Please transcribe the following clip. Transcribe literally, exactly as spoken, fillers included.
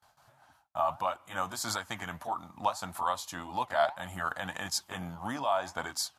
Uh, but, you know, this is, I think, an important lesson for us to look at and hear, and it's and realize that it's